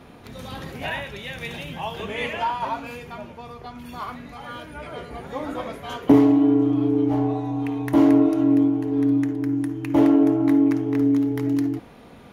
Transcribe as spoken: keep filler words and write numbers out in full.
अरे भैया वेल्डिंग